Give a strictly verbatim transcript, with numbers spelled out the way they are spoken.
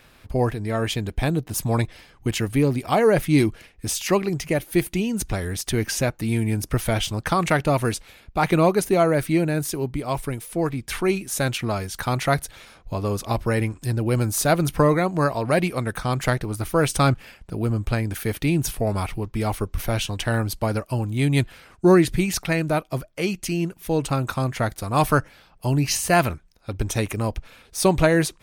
Report in the Irish Independent this morning, which revealed the I R F U is struggling to get fifteens players to accept the union's professional contract offers. Back in August, the I R F U announced it would be offering forty-three centralised contracts, while those operating in the Women's Sevens programme were already under contract. It was the first time that women playing the fifteens format would be offered professional terms by their own union. Rory's piece claimed that of eighteen full-time contracts on offer, only seven had been taken up. Some players